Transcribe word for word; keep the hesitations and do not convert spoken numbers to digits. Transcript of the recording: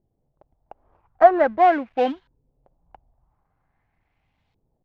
Ele bɔlu ƒom.